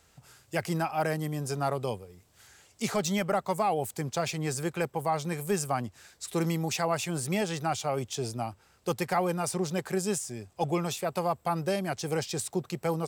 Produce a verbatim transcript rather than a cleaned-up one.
jak i na arenie międzynarodowej. I choć nie brakowało w tym czasie niezwykle poważnych wyzwań, z którymi musiała się zmierzyć nasza ojczyzna, dotykały nas różne kryzysy, ogólnoświatowa pandemia czy wreszcie skutki pełnosprawności,